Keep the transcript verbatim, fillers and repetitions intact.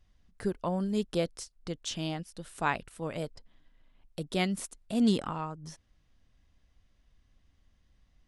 could only get the chance to fight for it against any odds.